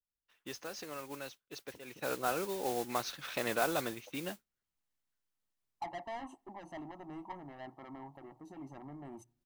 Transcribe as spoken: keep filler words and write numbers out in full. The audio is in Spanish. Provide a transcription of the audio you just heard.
¿Y estás en alguna especializada en algo o más general, la medicina? Acá todos pues salimos de médico general, pero me gustaría especializarme en medicina.